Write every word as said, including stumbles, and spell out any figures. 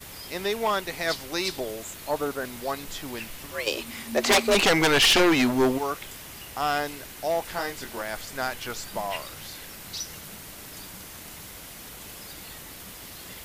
and they wanted to have labels other than one, two, and three. The technique I'm going to show you will work on all kinds of graphs, not just bars.